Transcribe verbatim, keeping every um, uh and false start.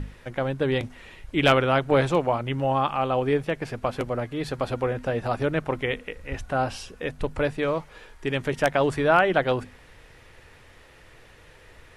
francamente bien. Y la verdad, pues eso, pues animo a, a la audiencia que se pase por aquí, se pase por estas instalaciones, porque estas estos precios tienen fecha de caducidad y la caducidad